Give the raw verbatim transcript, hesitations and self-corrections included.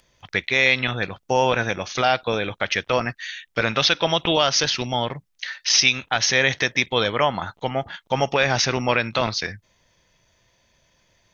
pequeños, de los pobres, de los flacos, de los cachetones. Pero entonces, ¿cómo tú haces humor sin hacer este tipo de bromas? ¿Cómo, cómo puedes hacer humor entonces?